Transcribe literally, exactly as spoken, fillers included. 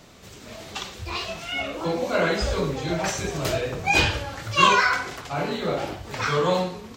ここから一章のじゅうはち節まで、あるいは序論